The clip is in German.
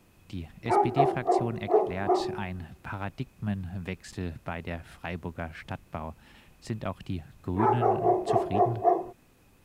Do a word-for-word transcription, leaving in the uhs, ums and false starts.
Die S P D-Fraktion erklärt einen Paradigmenwechsel bei der Freiburger Stadtbau. Sind auch die Grünen zufrieden?